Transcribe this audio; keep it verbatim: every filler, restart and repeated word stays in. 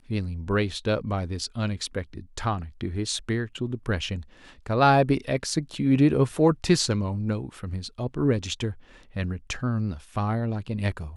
Feeling braced up by this unexpected tonic to his spiritual depression, Calliope executed a fortissimo note from his upper register and returned the fire like an echo.